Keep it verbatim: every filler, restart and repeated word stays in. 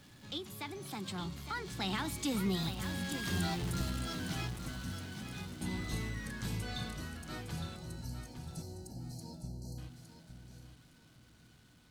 eight seven Central on Playhouse Disney. Playhouse Disney.